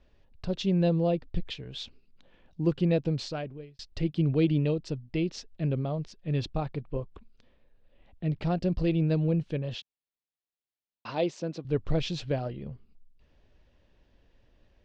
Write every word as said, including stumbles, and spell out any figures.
touching them like pictures, looking at them sideways, taking weighty notes of dates and amounts in his pocketbook, and contemplating them when finished, a high sense of their precious value.